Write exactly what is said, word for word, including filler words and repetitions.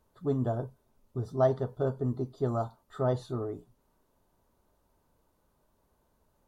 window with later perpendicular tracery.